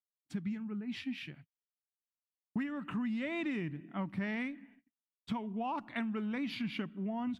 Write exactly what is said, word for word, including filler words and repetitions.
to be in relationship. We were created, okay, to walk in relationship one